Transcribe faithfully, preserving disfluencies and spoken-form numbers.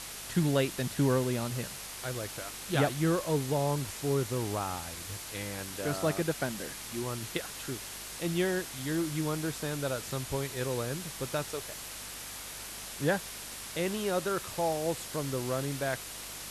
too late than too early on him. I like that. Yeah, yep. You're along for the ride, and just uh, like a defender. You un- yeah, true. And you're you you understand that at some point it'll end, but that's okay. Yeah. Any other calls from the running back